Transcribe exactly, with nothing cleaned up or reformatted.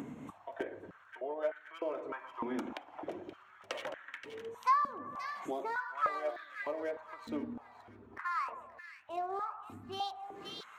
Okay, what do we have to put on it to make it go in? Soup! What? Why do we have, why do we have to put soup? Because it won't stick.